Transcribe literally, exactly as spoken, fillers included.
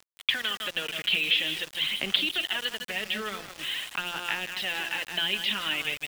turn off the notifications, and keep it out of the bedroom uh, at uh, at nighttime. It,